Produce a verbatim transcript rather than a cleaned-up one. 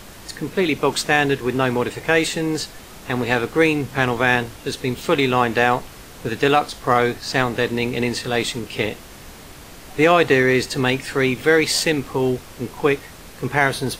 It's completely bog standard with no modifications, and we have a green panel van that's been fully lined out with a Deluxe Pro sound deadening and insulation kit. The idea is to make three very simple and quick comparisons